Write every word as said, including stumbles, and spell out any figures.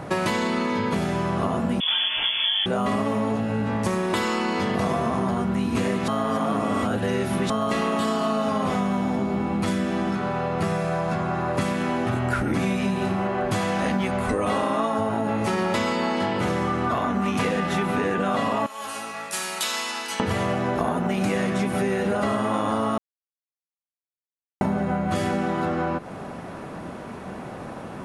On the alone, on the edge of every stone, you creep and you crawl on the edge of it all, on the edge of it all.